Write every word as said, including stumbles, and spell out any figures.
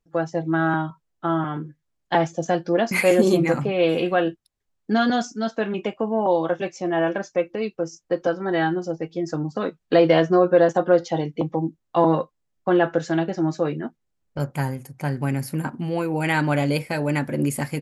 puede hacer nada am, a estas alturas, pero Y siento no. que igual no nos, nos permite como reflexionar al respecto y pues de todas maneras nos hace quien somos hoy. La idea es no volver a desaprovechar el tiempo o, con la persona que somos hoy, ¿no? Total, total. Bueno, es una muy buena moraleja y buen aprendizaje